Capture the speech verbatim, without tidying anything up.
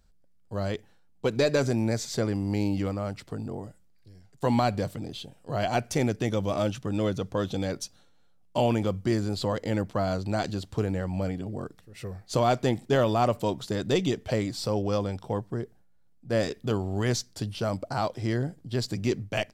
right? But that doesn't necessarily mean you're an entrepreneur, yeah. from my definition, right? I tend to think of an entrepreneur as a person that's owning a business or enterprise, not just putting their money to work. For sure. So I think there are a lot of folks that they get paid so well in corporate that the risk to jump out here just to get back